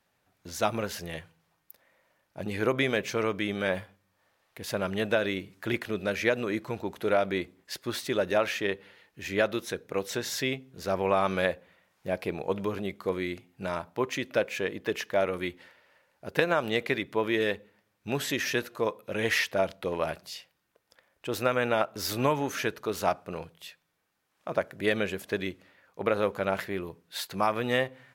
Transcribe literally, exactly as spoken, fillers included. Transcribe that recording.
zamrzne. A nech robíme, čo robíme, keď sa nám nedarí kliknúť na žiadnu ikonku, ktorá by spustila ďalšie žiaduce procesy, zavoláme nejakému odborníkovi na počítače, ITčkárovi a ten nám niekedy povie, musíš všetko reštartovať, čo znamená znovu všetko zapnúť. A tak vieme, že vtedy obrazovka na chvíľu stmavne